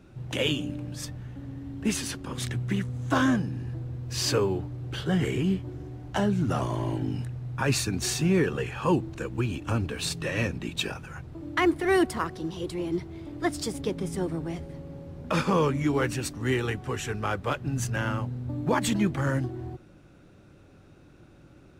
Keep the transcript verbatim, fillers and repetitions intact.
Games? This is supposed to be fun. So play along. I sincerely hope that we understand each other. I'm through talking, Hadrian. Let's just get this over with. Oh, you are just really pushing my buttons now. Watching you burn.